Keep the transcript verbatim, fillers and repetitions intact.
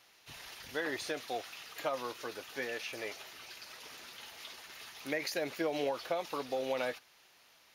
very simple cover for the fish, and it makes them feel more comfortable when I